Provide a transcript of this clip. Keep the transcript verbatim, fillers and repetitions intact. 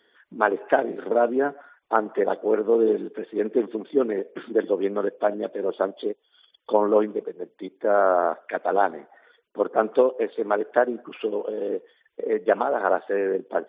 malestar y rabia ante el acuerdo del presidente en funciones del Gobierno de España, Pedro Sánchez, con los independentistas catalanes. Por tanto, ese malestar, incluso eh, eh, llamadas a la sede del,